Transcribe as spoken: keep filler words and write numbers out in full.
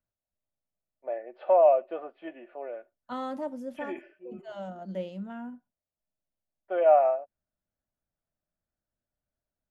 没错，就是居里夫人。啊，他不是发居里夫，那个雷吗？对啊，